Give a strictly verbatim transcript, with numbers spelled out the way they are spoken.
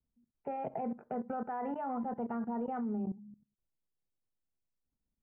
que e- explotarían, o sea, te cansarían menos.